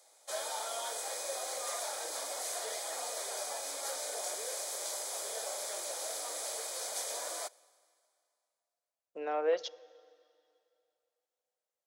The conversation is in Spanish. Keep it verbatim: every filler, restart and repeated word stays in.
No, de hecho.